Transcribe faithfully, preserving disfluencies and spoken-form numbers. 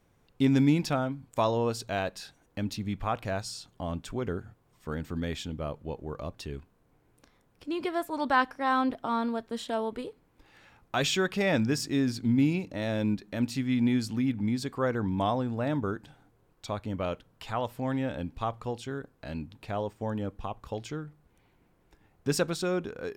In the meantime, follow us at M T V Podcasts on Twitter for information about what we're up to. Can you give us a little background on what the show will be? I sure can. This is me and M T V News lead music writer Molly Lambert talking about California and pop culture and California pop culture. This episode, uh,